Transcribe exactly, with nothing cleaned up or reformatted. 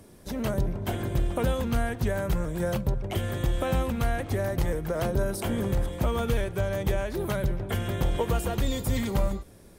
Follow my jam, yeah. Follow my jam, balance crew. I'm a bed and I got you, man. Over stability, one.